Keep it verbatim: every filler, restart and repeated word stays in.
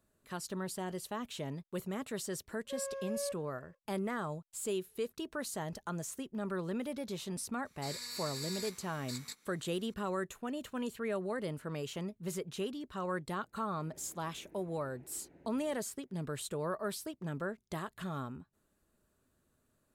Customer satisfaction with mattresses purchased in-store. And now, save fifty percent on the Sleep Number Limited Edition Smart Bed for a limited time. For J D Power twenty twenty-three award information, visit j d power dot com slash awards. Only at a Sleep Number store or sleep number dot com.